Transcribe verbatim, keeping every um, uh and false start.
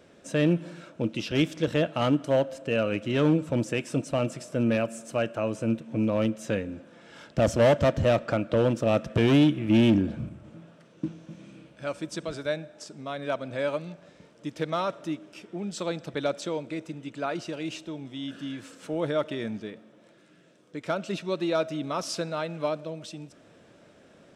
und die schriftliche Antwort der Regierung vom sechsundzwanzigsten März zweitausendneunzehn. Das Wort hat Herr Kantonsrat Böi-Wil. Herr Vizepräsident, meine Damen und Herren, die Thematik unserer Interpellation geht in die gleiche Richtung wie die vorhergehende. Bekanntlich wurde ja die Masseneinwanderung